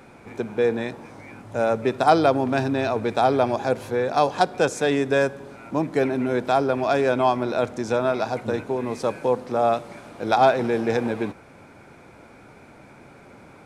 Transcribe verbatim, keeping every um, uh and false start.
التبانة بيتعلموا مهنة أو بيتعلموا حرفة، أو حتى السيدات ممكن إنه يتعلموا أي نوع من الارتيزانال لحتى يكونوا سبورت للعائلة اللي هن بنت